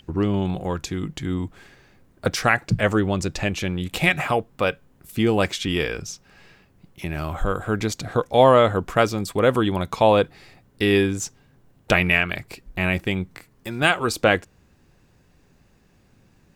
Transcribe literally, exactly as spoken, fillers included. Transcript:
room or to to attract everyone's attention, you can't help but feel like she is. You know, her her just her aura, her presence, whatever you want to call it, is dynamic. And I think in that respect,